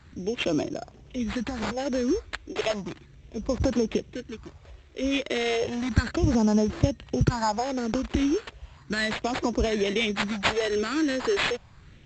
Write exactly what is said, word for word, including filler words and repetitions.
beau chemin là. Et vous êtes originaire de où? Granby. Pour toute l'équipe? Toute l'équipe. Et euh, les parcours, vous en en avez fait auparavant dans d'autres pays? Ben, je pense qu'on pourrait y aller individuellement, là. Je sais